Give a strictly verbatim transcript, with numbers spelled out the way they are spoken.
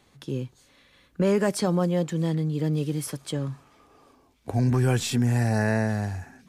기에 매일같이 어머니와 누나는 이런 얘기를 했었죠. 공부 열심히 해.